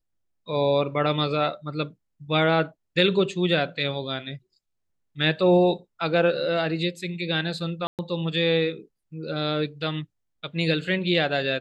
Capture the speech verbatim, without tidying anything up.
और बड़ा मजा, मतलब बड़ा दिल को छू जाते हैं वो गाने। मैं तो अगर अ, अरिजीत सिंह के गाने सुनता हूँ तो मुझे अ, एकदम अपनी गर्लफ्रेंड की याद आ जाती